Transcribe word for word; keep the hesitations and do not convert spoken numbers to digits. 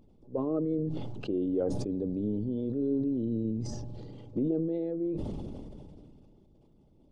Bombing chaos in the Middle East. The American